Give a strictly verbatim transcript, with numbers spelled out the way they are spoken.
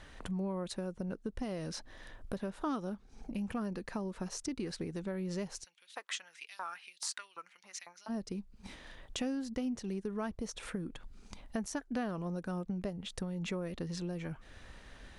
more at her than at the pears, but her father, inclined to cull fastidiously the very zest and perfection of the hour he had stolen from his anxiety, chose daintily the ripest fruit, and sat down on the garden bench to enjoy it at his leisure.